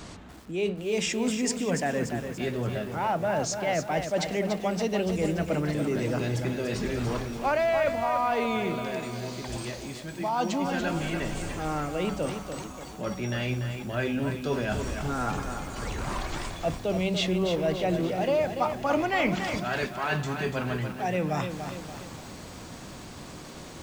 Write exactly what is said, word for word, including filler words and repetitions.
ये ये शूज भी इसकी हटा रहे थे, ये दो हटा रहे। हाँ बस क्या है, पाँच पाँच क्रेडिट में कौन से तेरे को गैरीना परमानेंट दे देगा। स्किन तो वैसे भी बहुत। अरे भाई बाजू वाला मेन है। हाँ वही तो उनचास भाई लूट तो गया। हाँ अब तो मेन शुरू होगा। क्या लूट? अरे परमानेंट, अरे पांच जूते परमानेंट। अरे वाह